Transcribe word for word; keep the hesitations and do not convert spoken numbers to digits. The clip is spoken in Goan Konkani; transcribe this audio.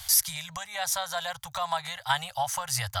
स्कील बरी आसा जाल्यार तुका मागीर आनी ऑफर्स येता.